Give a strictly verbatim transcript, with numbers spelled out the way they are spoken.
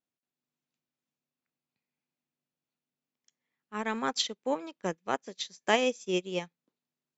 аромат шиповника двадцать шестая серия